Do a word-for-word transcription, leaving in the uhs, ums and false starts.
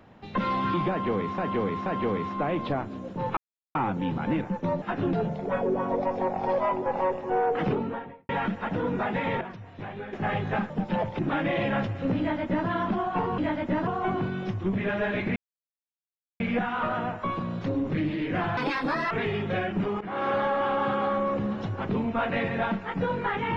Y Gallo es Gallo es Gallo está hecha a mi manera. A tu manera, a tu manera. Gallo está hecha a tu manera. Tu vida de trabajo, vida de trabajo. Tu vida de alegría. Tu vida de amor y ternura. A tu manera, a tu manera.